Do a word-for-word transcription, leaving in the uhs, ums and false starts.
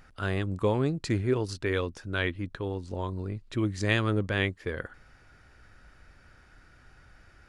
"I am going to Hillsdale tonight," he told Longley, "to examine the bank there."